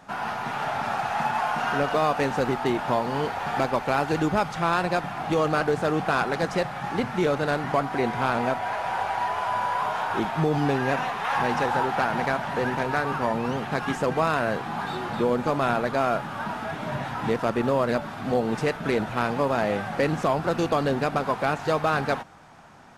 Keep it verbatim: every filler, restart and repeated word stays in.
แล้วก็เป็นสถิติของบางกอกกลาสโดยดูภาพช้านะครับโยนมาโดยซารุตะแล้วก็เช็ดนิดเดียวเท่านั้นบอลเปลี่ยนทางครับอีกมุมหนึ่งครับไม่ใช่ซารุตะนะครับเป็นทางด้านของทากิซาวะโยนเข้ามาแล้วก็เดฟาเบโน่นะครับมงเช็ดเปลี่ยนทางเข้าไปเป็นสองประตูต่อหนึ่งครับบางกอกกลาสเจ้าบ้านครับ